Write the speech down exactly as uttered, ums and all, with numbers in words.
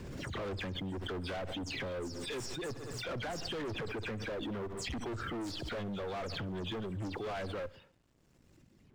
started thinking you chose that because it's, it's a bad stereotype to think that, you know, people who spend a lot of time in the gym and who go as a